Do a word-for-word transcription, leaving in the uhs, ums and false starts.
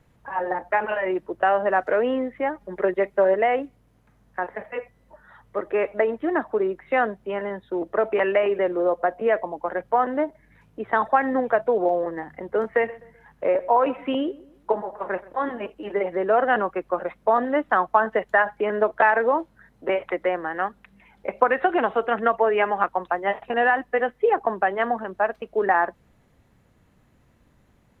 a la Cámara de Diputados de la provincia un proyecto de ley al respecto, porque veintiuna jurisdicciones tienen su propia ley de ludopatía como corresponde, y San Juan nunca tuvo una. Entonces, eh, hoy sí, como corresponde, y desde el órgano que corresponde, San Juan se está haciendo cargo de este tema, ¿no? Es por eso que nosotros no podíamos acompañar en general, pero sí acompañamos en particular